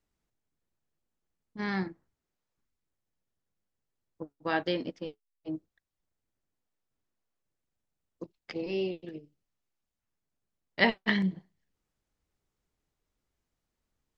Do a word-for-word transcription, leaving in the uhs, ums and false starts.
امم. وبعدين ايه تاني؟ اوكي.